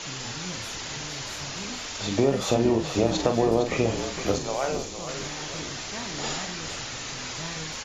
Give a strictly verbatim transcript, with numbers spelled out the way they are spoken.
Сбер, салют, я с тобой вообще разговариваю.